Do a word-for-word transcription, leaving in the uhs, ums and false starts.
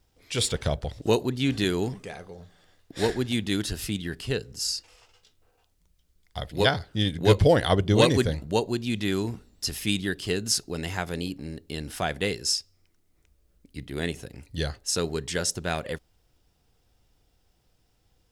Just a couple. What would you do? Gaggle. What would you do to feed your kids? Uh, what, yeah, you, good what, point. I would do what anything. Would, what would you do to feed your kids when they haven't eaten in five days? You'd do anything. Yeah. So would just about every